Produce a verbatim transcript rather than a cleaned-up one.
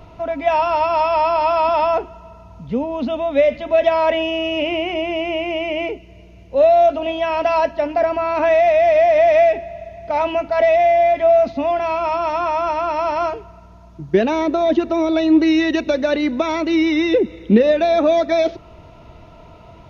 ਤੁਰ ਗਿਆ ਯੂਸਫ ਵਿੱਚ ਬਾਜ਼ਾਰੀ ਉਹ ਦੁਨੀਆ ਦਾ ਚੰਦਰਮਾ ਹੈ ਕੰਮ ਕਰੇ ਜੋ ਸੋਹਣਾ ਬਿਨਾ ਦੋਸ਼ ਤੋਂ ਲੈਂਦੀ ਇੱਜ਼ਤ ਗਰੀਬਾਂ ਦੀ ਨੇੜੇ ਹੋ ਕੇ